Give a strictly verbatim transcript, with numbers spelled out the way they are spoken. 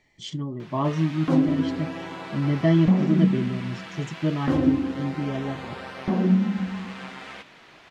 işin oluyor. Bazı ülkeler işte neden yapıldığı da belli olmaz. Çocukların aile götürüldüğü yerler var.